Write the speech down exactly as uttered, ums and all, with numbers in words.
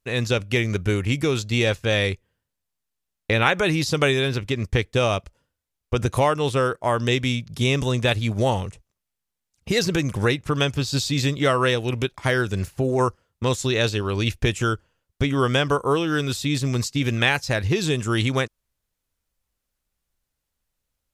ends up getting the boot. He goes D F A, and I bet he's somebody that ends up getting picked up, but the Cardinals are are maybe gambling that he won't. He hasn't been great for Memphis this season. E R A a little bit higher than four, mostly as a relief pitcher. But you remember earlier in the season when Steven Matz had his injury, he went